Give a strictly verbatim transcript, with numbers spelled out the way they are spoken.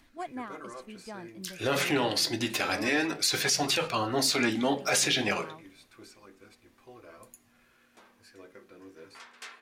L'influence méditerranéenne se fait sentir par un ensoleillement assez généreux.